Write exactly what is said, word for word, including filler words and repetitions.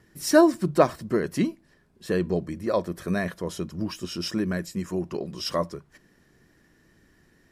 Zelf bedacht, Bertie, zei Bobby, die altijd geneigd was het Woesterse slimheidsniveau te onderschatten.